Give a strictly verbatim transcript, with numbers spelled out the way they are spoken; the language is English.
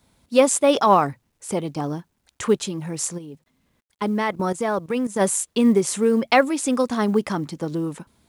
"Yes, they are," said Adela, twitching her sleeve. "And Mademoiselle brings us in this room every single time we come to the Louvre.